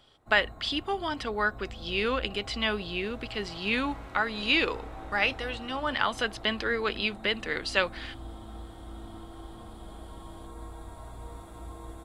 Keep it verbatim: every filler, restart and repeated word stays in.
But people want to work with you and get to know you because you are you, right? There's no one else that's been through what you've been through. So